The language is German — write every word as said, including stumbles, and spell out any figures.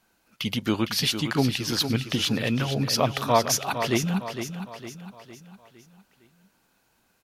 die die Berücksichtigung dieses mündlichen Änderungsantrags ablehnen?